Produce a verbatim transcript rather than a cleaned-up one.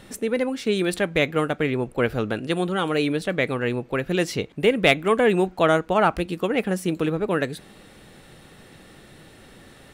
নেবেন এবং সেই ইমেজটার ব্যাকগ্রাউন্ড আপনি রিমুভ করে ফেলবেন। যেমন ধরুন আমরা এই ইমেজটার ব্যাকগ্রাউন্ডটা রিমুভ করে ফেলেছি। দেন ব্যাকগ্রাউন্ডটা রিমুভ করার পর আপনি কি করবেন, এখানে সিম্পলিভাবে কোনটা কিছু